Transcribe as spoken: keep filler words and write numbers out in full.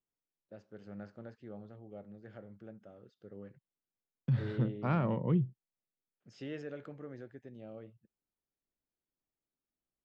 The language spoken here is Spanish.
Las personas con las que íbamos a jugar nos dejaron plantados, pero bueno. Ah, ho- Em, hoy. sí, ese era el compromiso que tenía hoy.